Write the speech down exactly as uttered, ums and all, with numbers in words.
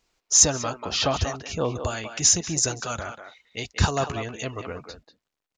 Cermak was shot and killed by Giuseppe Zangara, a Calabrian immigrant.